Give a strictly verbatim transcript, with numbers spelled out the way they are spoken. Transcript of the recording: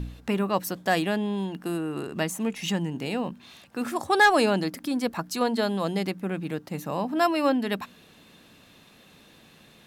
배려가 없었다 이런 그 말씀을 주셨는데요. 그 호남 의원들 특히 이제 박지원 전 원내대표를 비롯해서 호남 의원들의